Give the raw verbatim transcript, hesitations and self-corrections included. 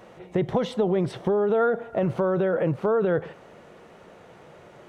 They push the wings further and further and further.